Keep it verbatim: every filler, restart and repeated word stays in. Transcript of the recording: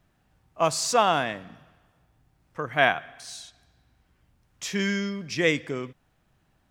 A sign, perhaps, to Jacob